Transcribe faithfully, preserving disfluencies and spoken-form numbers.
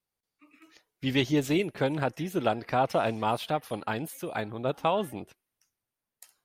Wie wir hier sehen können, hat diese Landkarte einen Maßstab von eins zu hunderttausend.